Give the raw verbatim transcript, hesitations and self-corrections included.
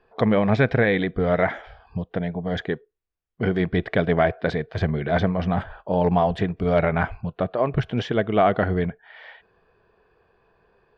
onhan se treilipyörä, mutta niin kuin myöskin hyvin pitkälti väittäisi, että se myydään semmoisena all mountain pyöränä, mutta että on pystynyt sillä kyllä aika hyvin